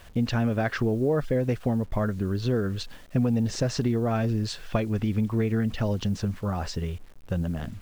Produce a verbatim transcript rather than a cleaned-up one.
In time of actual warfare, they form a part of the reserves, and when the necessity arises, fight with even greater intelligence and ferocity than the men.